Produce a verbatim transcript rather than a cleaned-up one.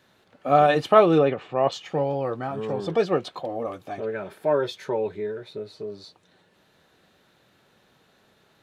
Uh, it's probably like a frost troll or a mountain mm. troll, someplace where it's cold, I would think. So we got a forest troll here, so this is